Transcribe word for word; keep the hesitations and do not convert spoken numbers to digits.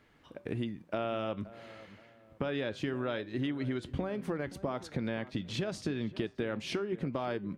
He, um, but yes, you're right. He he was playing for an Xbox Connect. He just didn't get there. I'm sure you can buy